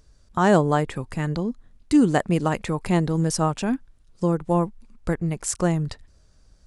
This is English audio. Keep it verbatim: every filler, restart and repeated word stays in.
"I'll light your candle. Do let me light your candle, Miss Archer," Lord Warburton exclaimed.